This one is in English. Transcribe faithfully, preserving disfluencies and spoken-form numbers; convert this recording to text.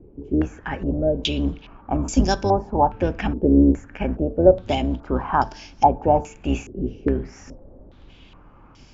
technologies are emerging, and Singapore's water companies can develop them to help address these issues.